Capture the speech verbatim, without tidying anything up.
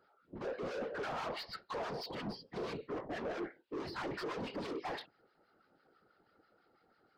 The aircraft's constant speed limit is hydraulically